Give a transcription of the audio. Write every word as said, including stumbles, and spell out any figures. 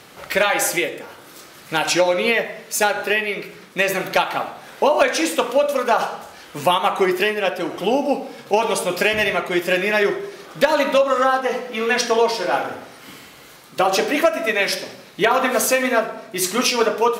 kraj svijeta. Znači, ovo nije sad trening ne znam kakav. Ovo je čisto potvrda vama koji trenirate u klubu, odnosno trenerima koji treniraju, da li dobro rade ili nešto loše rade. Da li će prihvatiti nešto? Ja odem na seminar isključivo da potvrdim